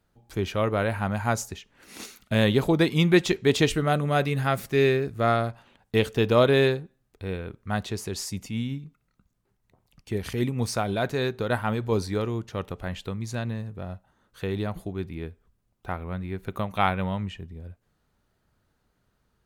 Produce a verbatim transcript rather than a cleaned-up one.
فشار برای همه هستش. یه خود این به چشم من اومد این هفته و اقتدار منچستر سیتی که خیلی مسلطه، داره همه بازی‌ها رو چهار تا پنج تا میزنه و خیلی هم خوبه دیگه، تقریبا دیگه فکر کنم قهرمان میشه دیگه.